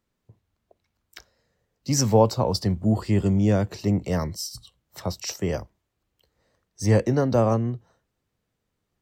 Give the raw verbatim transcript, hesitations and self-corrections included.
Diese Worte aus dem Buch Jeremia klingen ernst, fast schwer. Sie erinnern daran,